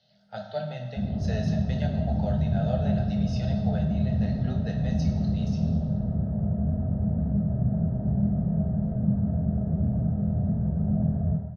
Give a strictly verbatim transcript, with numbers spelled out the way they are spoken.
Actualmente se desempeña como coordinador de las divisiones juveniles del Club Defensa y Justicia.